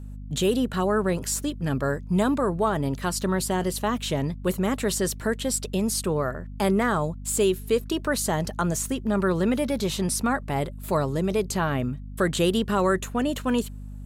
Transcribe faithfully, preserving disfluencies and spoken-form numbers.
J D Power ranks Sleep Number number one in customer satisfaction with mattresses purchased in-store. And now, save fifty percent on the Sleep Number Limited Edition Smart Bed for a limited time. For J D Power twenty twenty-three